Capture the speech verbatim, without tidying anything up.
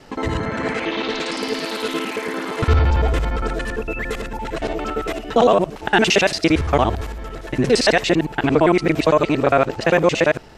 Hello, I'm Chef Steve Carl. In this session, I'm going to be talking about the fellowship